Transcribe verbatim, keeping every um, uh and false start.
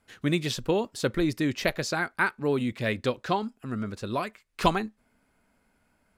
We need your support, so please do check us out at raw U K dot com and remember to like, comment,